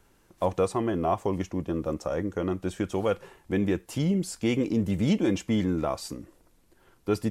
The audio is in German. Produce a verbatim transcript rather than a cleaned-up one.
Auch das haben wir in Nachfolgestudien dann zeigen können. Das führt so weit, wenn wir Teams gegen Individuen spielen lassen, dass die